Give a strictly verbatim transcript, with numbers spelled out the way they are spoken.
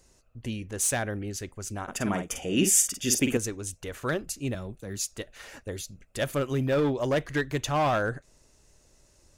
the the Saturn music was not to, to my, my taste, just because it was different. You know, there's de- there's definitely no electric guitar